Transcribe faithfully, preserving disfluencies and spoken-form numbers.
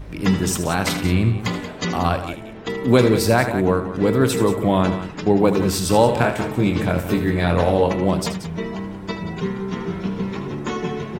in this last game, uh, whether it's Zach Orr, whether it's Roquan, or whether this is all Patrick Queen kind of figuring out it all at once.